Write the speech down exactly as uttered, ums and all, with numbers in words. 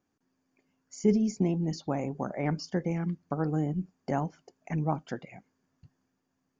Cities named this way were Amsterdam, Berlin, Delft and Rotterdam.